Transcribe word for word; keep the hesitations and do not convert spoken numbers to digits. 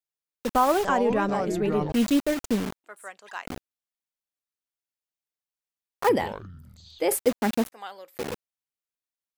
The following audio drama is rated P G thirteen for parental guidance. Hi there, this is Francesca My Lord four.